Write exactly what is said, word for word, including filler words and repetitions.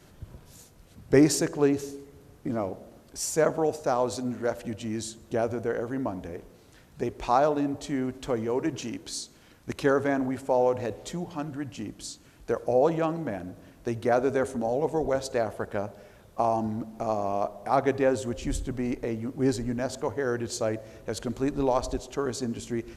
Basically, you know, several thousand refugees gather there every Monday. They pile into Toyota Jeeps. The caravan we followed had two hundred Jeeps. They're all young men. They gather there from all over West Africa. Um, uh, Agadez, which used to be a, is a UNESCO heritage site, has completely lost its tourist industry.